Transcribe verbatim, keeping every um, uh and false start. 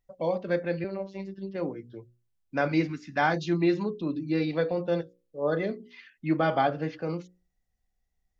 porta vai para mil novecentos e trinta e oito. Na mesma cidade e o mesmo tudo. E aí vai contando a história e o babado vai ficando.